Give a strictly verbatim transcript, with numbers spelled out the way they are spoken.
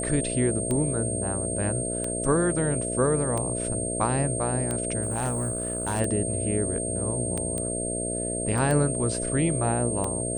could hear the booming now and then, further and further off, and by and by, after an hour, I didn't hear it no more. The island was three mile long,